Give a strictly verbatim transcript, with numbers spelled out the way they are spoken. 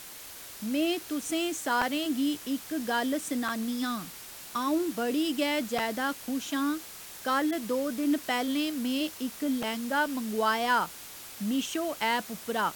में तुसें सारें गी इक गल्ल सनान्नी आं अ'ऊं बड़ी गै जैदा खुश आं कल दो दिन पैह्‌लें में इक लैंह्गा मंगवाया मीशो ऐप उप्परा